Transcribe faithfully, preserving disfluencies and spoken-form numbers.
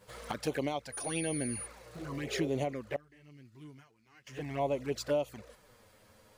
I took them out to clean them and, you know, make sure they didn't have no dirt in them, and blew them out with nitrogen and all that good stuff. And